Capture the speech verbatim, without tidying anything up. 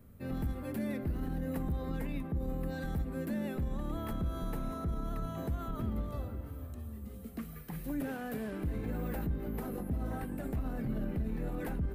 உள்ளார